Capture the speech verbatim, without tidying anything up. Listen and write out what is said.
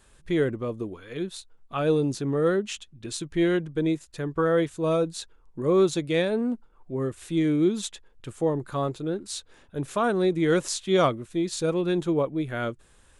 appeared above the waves. Islands emerged, disappeared beneath temporary floods, rose again, were fused to form continents, and finally the Earth's geography settled into what we have